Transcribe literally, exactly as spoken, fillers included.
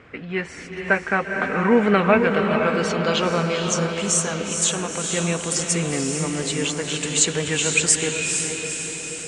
Jest taka równowaga tak naprawdę sondażowa między PiS-em i trzema partiami opozycyjnymi. Mam nadzieję, że tak rzeczywiście będzie, że wszystkie